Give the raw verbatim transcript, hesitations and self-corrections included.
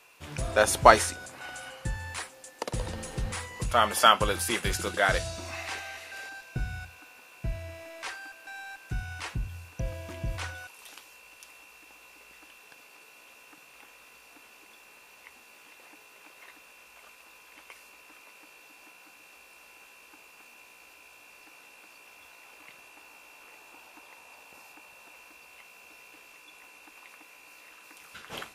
That's spicy. Time to sample it and see if they still got it.